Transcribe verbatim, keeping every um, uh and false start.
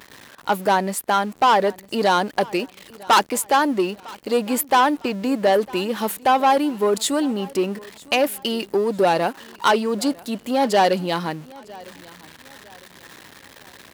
Afghanistan, Bharat, Iran ਅਤੇ ਪਾਕਿਸਤਾਨ ਦੇ ਰੇਗਿਸਤਾਨ ਟਿੱਡੀ ਦਲ ਤੇ ਹਫ਼ਤਾਵਾਰੀ ਵਰਚੁਅਲ ਮੀਟਿੰਗ ਐੱਫ ਏ ਓ ਦੁਆਰਾ ਆਯੋਜਿਤ ਕੀਤੀਆਂ ਜਾ ਰਹੀਆਂ ਹਨ।